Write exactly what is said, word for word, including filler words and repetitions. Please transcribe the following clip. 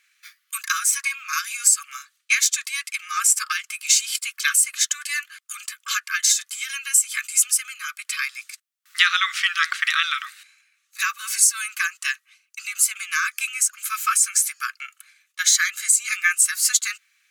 Und außerdem Mario Sommer. Er studiert im Master Alte Geschichte Klassikstudien und hat als Studierender sich an diesem Seminar beteiligt. Ja, hallo, vielen Dank für die Einladung. Frau Professorin Ganter, in dem Seminar ging es um Verfassungsdebatten. Das scheint für Sie ein ganz selbstverständlich